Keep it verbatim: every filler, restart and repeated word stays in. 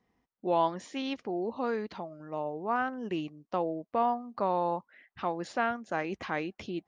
黃師傅去銅鑼灣連道幫個後生仔睇鐵